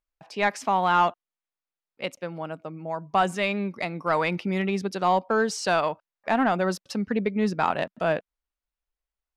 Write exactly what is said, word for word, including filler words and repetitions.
F T X fallout. It's been one of the more buzzing and growing communities with developers. So I don't know, there was some pretty big news about it, but